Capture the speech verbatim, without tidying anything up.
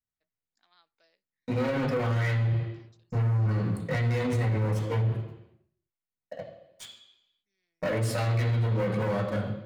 वहां पर वो तो हमें इंडियंस है कि उसको पाकिस्तान के भी तो बहुत लोग आते हैं।